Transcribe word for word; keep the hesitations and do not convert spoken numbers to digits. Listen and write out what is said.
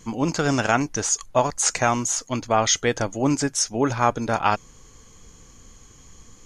am unteren Rand des Ortskerns und war später Wohnsitz wohlhabender Adeliger.